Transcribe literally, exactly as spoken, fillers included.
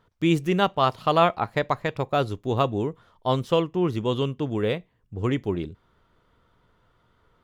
পিছদিনা পাঠশালাৰ আশে-পাশে থকা জোপোহাবোৰ অঞ্চলটোৰ জীৱ-জন্তুবোৰে ভৰি পৰিল